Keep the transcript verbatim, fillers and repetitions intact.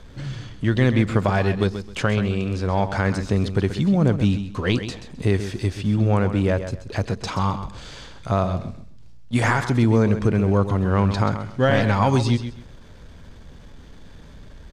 You're going to be provided with trainings and all kinds of things, but if you want to be great, if if you want to be at the, at the top, uh, you have to be willing to put in the work on your own time. Right. And I always use